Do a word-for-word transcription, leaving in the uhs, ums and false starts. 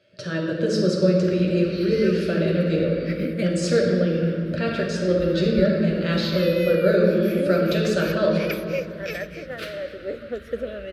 time that this was going to be a really fun interview, and certainly Patrick Sullivan Junior and Ashley LaRue from Jigsaw Health